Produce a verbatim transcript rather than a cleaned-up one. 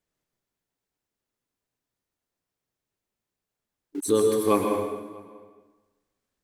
بالظبط، فاهم.